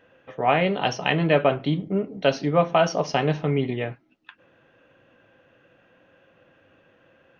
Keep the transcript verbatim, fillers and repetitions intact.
Ryan als einen der Banditen des Überfalls auf seine Familie.